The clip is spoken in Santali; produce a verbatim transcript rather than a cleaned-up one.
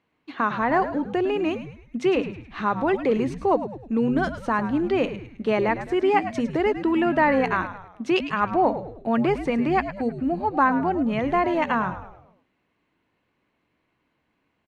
ᱦᱟᱦᱟᱲᱟ ᱩᱛᱟᱹᱨ ᱞᱤᱱᱟᱹᱧ ᱡᱮ ᱦᱟᱵᱚᱞ ᱴᱮᱞᱤᱥᱠᱳᱯ ᱱᱩᱱᱟᱹᱜ ᱥᱟᱺᱜᱤᱧ ᱨᱮ ᱜᱮᱞᱟᱠᱥᱤ ᱨᱮᱭᱟᱜ ᱪᱤᱛᱟᱹᱨᱮ ᱛᱩᱞᱟᱹᱣ ᱫᱟᱲᱮᱭᱟᱜᱼᱟ ᱡᱮ ᱟᱵᱚ ᱚᱸᱰᱮ ᱥᱮᱱ ᱨᱮᱭᱟᱜ ᱠᱩᱠᱢᱩ ᱦᱚᱸ ᱵᱟᱝᱵᱚᱱ ᱧᱮᱞ ᱫᱟᱲᱮᱭᱟᱜᱼᱟ ᱾